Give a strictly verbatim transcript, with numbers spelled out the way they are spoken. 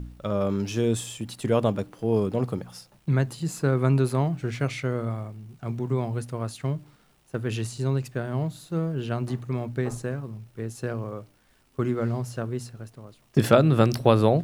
Euh, je suis titulaire d'un bac pro dans le commerce. Mathis, vingt-deux ans, je cherche euh, un boulot en restauration. Ça fait j'ai six ans d'expérience, j'ai un diplôme en P S R, donc P S R euh, polyvalence, service et restauration. Stéphane, vingt-trois ans,